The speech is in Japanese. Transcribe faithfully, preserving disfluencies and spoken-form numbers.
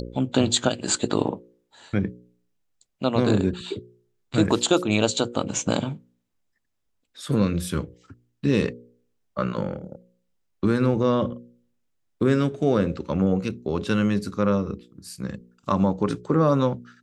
本当に近いんですけど、はい。なので、なので、はい。結構近くにいらっしゃったんですね。そうなんですよ。で、あの、上野が、上野公園とかも結構お茶の水からだとですね、あ、まあこれ、これはあの、